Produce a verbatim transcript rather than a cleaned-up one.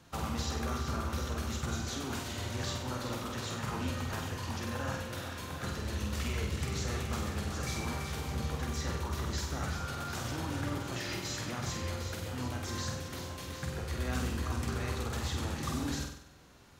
Ha messo in nostra dato la disposizione e assicurato la protezione politica a effetti generali per tenere in piedi e riserva l'organizzazione un potenziale colpo di Stato a giovani neofascisti, anzi neonazisti, per creare in concreto la tensione anticomunista